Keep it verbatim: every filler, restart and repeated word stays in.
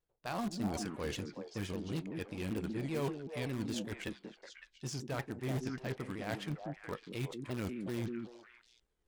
Balancing this equation, there's a link at the end of the video and in the description. This is Doctor B with the type of reaction for H N O three